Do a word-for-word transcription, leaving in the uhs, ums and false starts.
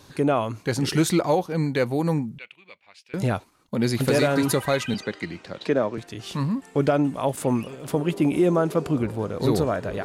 Genau. Dessen Schlüssel auch in der Wohnung da drüber passte. Ja. Und er sich und versehentlich zur Falschen ins Bett gelegt hat. Genau, richtig. Mhm. Und dann auch vom, vom richtigen Ehemann verprügelt wurde so. Und so weiter, ja.